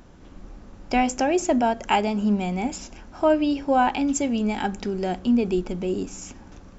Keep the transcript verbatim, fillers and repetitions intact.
There are stories about Adan Jimenez, Ho Rih Hwa and Zarinah Abdullah in the database.